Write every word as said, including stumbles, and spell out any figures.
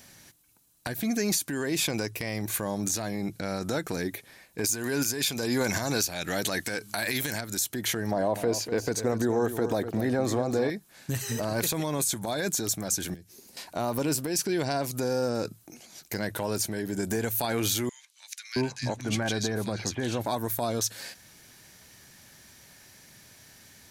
I think the inspiration that came from designing uh, Duck Lake is the realization that you and Hannes had, right? Like that. I even have this picture in my office. My office if it's going to be worth it, like millions one day, uh, if someone wants to buy it, just message me. Uh, but it's basically you have the, can I call it maybe the data file zoo of the metadata, of the metadata bunch of JSON of other files.